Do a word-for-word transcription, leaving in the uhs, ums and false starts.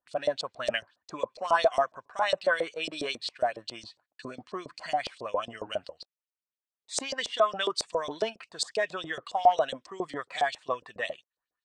financial planner to apply our proprietary eighty-eight strategies to improve cash flow on your rentals. See the show notes for a link to schedule your call and improve your cash flow today.